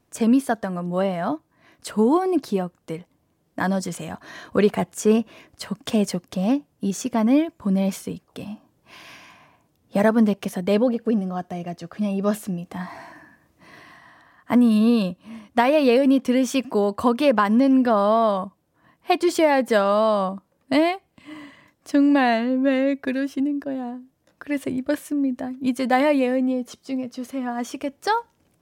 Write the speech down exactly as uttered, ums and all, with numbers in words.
재밌었던 건 뭐예요? 좋은 기억들 나눠주세요. 우리 같이 좋게 좋게 이 시간을 보낼 수 있게. 여러분들께서 내복 입고 있는 것 같다 해가지고 그냥 입었습니다. 아니, 나의 예은이 들으시고 거기에 맞는 거 해주셔야죠. 에? 정말 왜 그러시는 거야. 그래서 입었습니다. 이제 나야 예은이에 집중해 주세요. 아시겠죠?